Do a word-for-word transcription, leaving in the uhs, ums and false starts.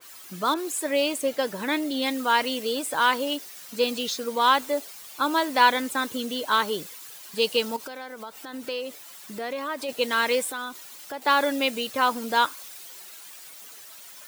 bumps race हिक घणनि ॾींहनि वारी रेस आहे जंहिं जी शुरूआति अमलदारनि सां थींदी आहे, जेके मुक़रर वक़्तनि ते दरियाह जे किनारे सां क़तारुनि में बीठा हूंदा